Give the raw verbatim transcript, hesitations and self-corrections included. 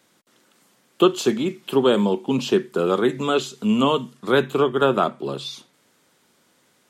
Tot seguit trobem el concepte de ritmes no retrogradables.